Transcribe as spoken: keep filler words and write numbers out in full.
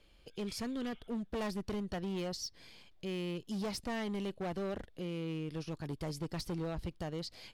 els han donat un plaç de trenta dies eh, i ja està en l'Equador, eh, les localitats de Castelló afectades,